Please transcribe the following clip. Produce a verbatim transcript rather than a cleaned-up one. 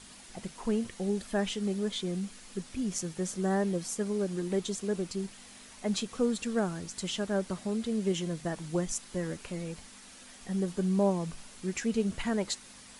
At the quaint, old-fashioned English inn, the peace of this land of civil and religious liberty, and she closed her eyes to shut out the haunting vision of that west barricade, and of the mob retreating panic